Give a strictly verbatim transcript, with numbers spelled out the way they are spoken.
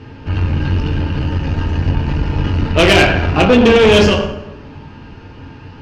Okay, I've been doing this